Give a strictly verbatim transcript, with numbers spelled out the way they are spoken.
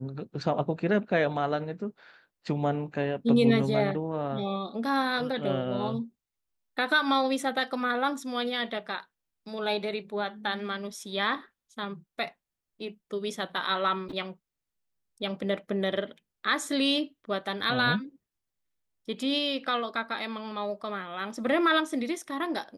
Enggak, sa aku kira kayak Malang itu cuman kayak Dingin aja. pegunungan doang. Oh, enggak, enggak dong. Heeh. Kakak mau wisata ke Malang semuanya ada, Kak. Mulai dari buatan manusia sampai itu wisata alam yang yang benar-benar asli, buatan alam. Mhm. Jadi kalau kakak emang mau ke Malang, sebenarnya Malang sendiri sekarang nggak